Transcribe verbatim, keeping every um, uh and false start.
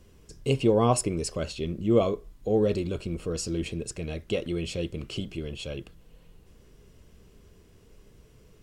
If you're asking this question, you are already looking for a solution that's going to get you in shape and keep you in shape.